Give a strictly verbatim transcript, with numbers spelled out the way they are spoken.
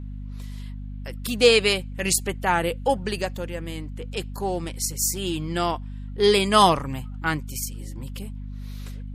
Chi deve rispettare obbligatoriamente e come, se sì, no, le norme antisismiche?